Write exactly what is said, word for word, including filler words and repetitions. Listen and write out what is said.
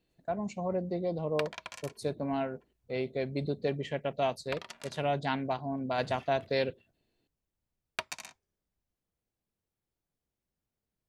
কারণ শহরের দিকে ধরো হচ্ছে তোমার এই বিদ্যুতের বিষয়টা তো আছে, এছাড়া যানবাহন বা যাতায়াতের